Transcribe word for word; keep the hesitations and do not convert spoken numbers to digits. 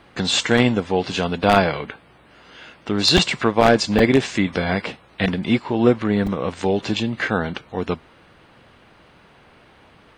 constrain the voltage on the diode. The resistor provides negative feedback and an equilibrium of voltage and current, or the